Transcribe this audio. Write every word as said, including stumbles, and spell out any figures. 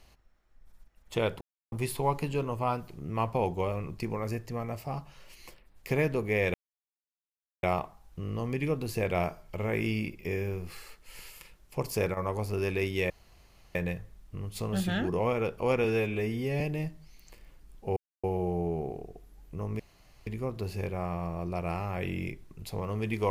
Certo, ho visto qualche giorno fa, ma poco, eh, tipo una settimana fa, credo che era, non mi ricordo se era Rai, eh, forse era una cosa delle Iene, non sono Mhm. sicuro, o era, o era delle Iene o, o non mi ricordo se era la Rai, insomma non mi ricordo.